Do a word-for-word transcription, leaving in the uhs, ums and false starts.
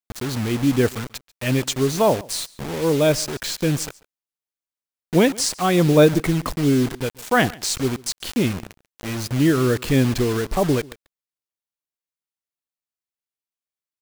may be different, and its results more or less extensive. Whence I am led to conclude that France, with its king, is nearer akin to a republic